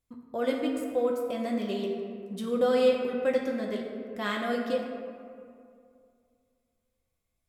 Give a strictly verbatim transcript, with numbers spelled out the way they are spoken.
Olympic sports എന്ന നിലയിൽ ജൂഡോയെ ഉൾപ്പെടുത്തുന്നതിൽ കാനോയ്ക്ക്